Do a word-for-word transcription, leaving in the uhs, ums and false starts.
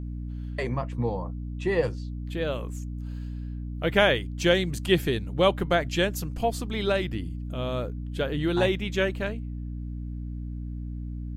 Hey, much more. Cheers. Cheers. Okay, James Giffin. Welcome back, gents, and possibly lady. Uh, are you a lady, J K?